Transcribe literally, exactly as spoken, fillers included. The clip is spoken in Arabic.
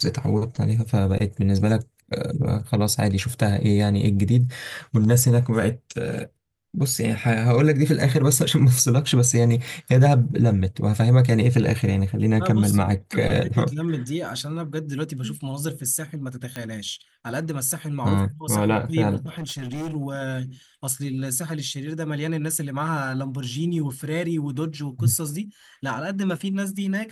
اتعودت عليها فبقت بالنسبة لك آه، خلاص عادي، شفتها ايه يعني، ايه الجديد. والناس هناك بقت آه، بص يعني هقول لك دي في الاخر بس عشان ما افصلكش، بس يعني هي دهب لمت، وهفهمك يعني ايه في الاخر، يعني خليني لا اكمل بص، معاك فكك من فكره آه، لم دي، عشان انا بجد دلوقتي بشوف مناظر في الساحل ما تتخيلهاش. على قد ما الساحل معروف إن اه هو آه، ساحل لا طيب فعلا. وساحل شرير، واصل الساحل الشرير ده مليان الناس اللي معاها لامبورجيني وفراري ودوج والقصص دي. لا، على قد ما في الناس دي هناك،